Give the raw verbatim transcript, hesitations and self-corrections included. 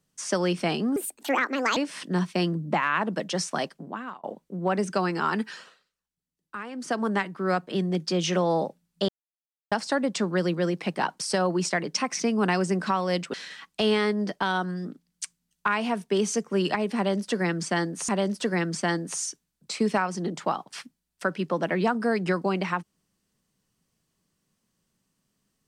silly things throughout my life. Nothing bad, but just like, wow, what is going on? I am someone that grew up in the digital age. Stuff started to really, really pick up. So we started texting when I was in college. And um, I have basically, I've had Instagram since, had Instagram since two thousand twelve. For people that are younger, you're going to have